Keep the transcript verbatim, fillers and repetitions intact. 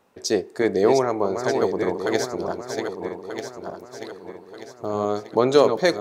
그 내용을 한번 살펴보도록 하겠습니다. 어, 먼저 폐